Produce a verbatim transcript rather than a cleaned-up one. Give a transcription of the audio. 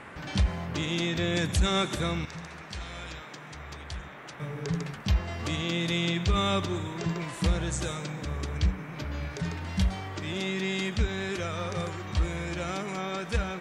Bir takım biri babu farzan, biri bırak bırak